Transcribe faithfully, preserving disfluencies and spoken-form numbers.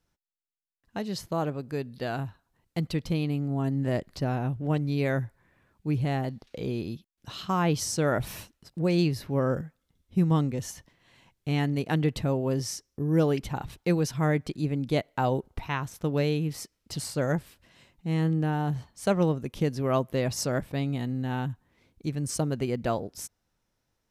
I just thought of a good uh, entertaining one that uh, one year we had a high surf. Waves were humongous, and the undertow was really tough. It was hard to even get out past the waves to surf, and uh, several of the kids were out there surfing, and uh, even some of the adults.